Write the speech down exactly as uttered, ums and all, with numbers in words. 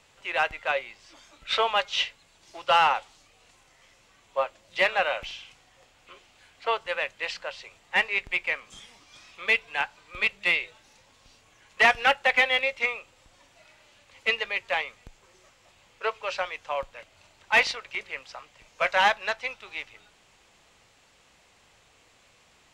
Radhika is so much udar, but generous. So they were discussing, and it became midnight, midday. They have not taken anything. In the midtime, Rupa Goswami thought that I should give him something, but I have nothing to give him.